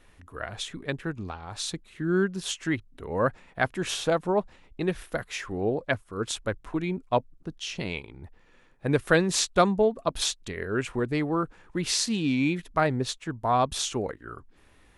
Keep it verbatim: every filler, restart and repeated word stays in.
Grass, who entered last, secured the street door after several ineffectual efforts by putting up the chain, and the friends stumbled upstairs, where they were received by Mister Bob Sawyer.